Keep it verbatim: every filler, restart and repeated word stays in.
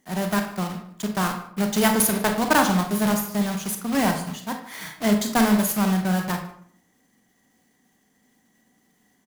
redaktor czyta, znaczy ja to sobie tak wyobrażam, a Ty zaraz tutaj nam wszystko wyjaśnisz, tak? Czyta nadesłane do redaktora.